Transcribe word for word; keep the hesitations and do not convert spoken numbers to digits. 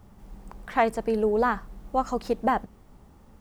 ใครจะไปรู้ล่ะว่าเขาคิดแบบ